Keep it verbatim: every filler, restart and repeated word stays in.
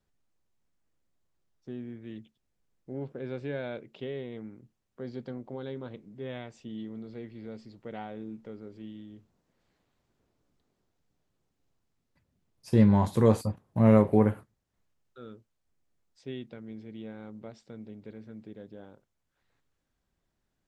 Sí, sí, sí. Uf, esa ciudad que, mm, pues yo tengo como la imagen de así, unos edificios así súper altos, así. Sí, monstruoso, una locura. Ah, sí, también sería bastante interesante ir allá.